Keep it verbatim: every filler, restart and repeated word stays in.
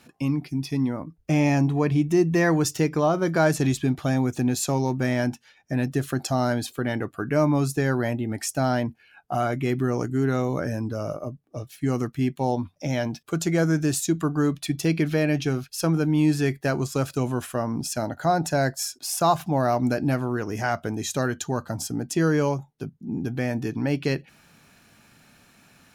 in Continuum. And what he did there was take a lot of the guys that he's been playing with in his solo band and at different times. Fernando Perdomo's there, Randy McStein, uh, Gabriel Agudo, and uh, a, a few other people, and put together this super group to take advantage of some of the music that was left over from Sound of Contact's sophomore album that never really happened. They started to work on some material. The, the band didn't make it.